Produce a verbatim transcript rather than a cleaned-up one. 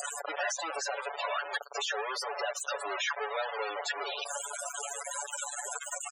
The best episode of Park, the shores and depths of which were well known to me.